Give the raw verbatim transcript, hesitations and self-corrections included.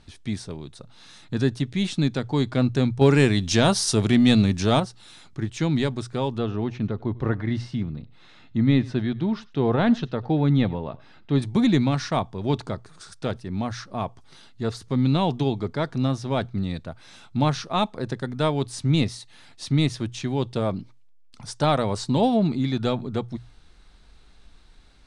вписываются. Это типичный такой contemporary джаз, современный джаз, причем, я бы сказал, даже очень такой прогрессивный. Имеется в виду, что раньше такого не было. То есть были машапы. Вот как, кстати, машап. Я вспоминал долго, как назвать мне это. Машап — это когда вот смесь. Смесь вот чего-то старого с новым или, допустим,